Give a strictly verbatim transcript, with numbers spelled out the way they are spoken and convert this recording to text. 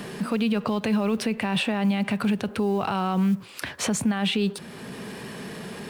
Chodiť okolo tej horúcej kaše a nejak akože to tu um, sa snažiť